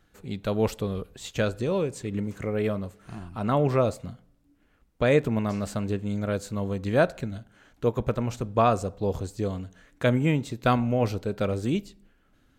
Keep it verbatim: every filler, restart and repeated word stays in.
и того, что сейчас делается, или микрорайонов, а. она ужасна. Поэтому нам на самом деле не нравится Новая Девяткино, только потому что база плохо сделана. Комьюнити там может это развить,